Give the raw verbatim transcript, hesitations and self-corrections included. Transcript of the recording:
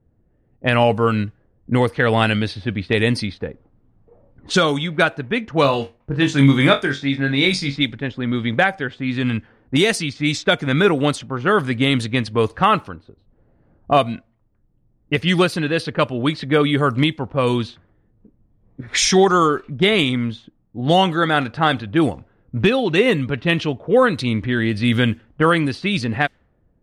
and Auburn, North Carolina, Mississippi State, N C State. So you've got the Big twelve potentially moving up their season and the A C C potentially moving back their season, and the S E C, stuck in the middle, wants to preserve the games against both conferences. Um, if you listened to this a couple of weeks ago, you heard me propose shorter games, longer amount of time to do them. Build in potential quarantine periods even during the season. Have